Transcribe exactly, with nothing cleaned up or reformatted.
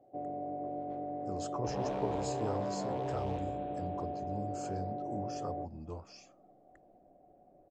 Els cossos policials, en canvi, en continuen fent ús abundós.